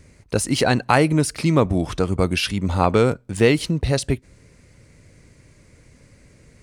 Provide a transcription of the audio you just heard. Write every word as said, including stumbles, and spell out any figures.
dass ich ein eigenes Klimabuch darüber geschrieben habe, welchen Perspektiven